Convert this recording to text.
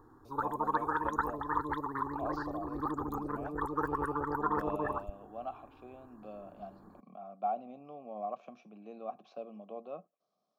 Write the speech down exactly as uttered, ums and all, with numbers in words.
وانا حرفيا ب... يعني بعاني منه وما بعرفش امشي بالليل لوحدي بسبب الموضوع ده.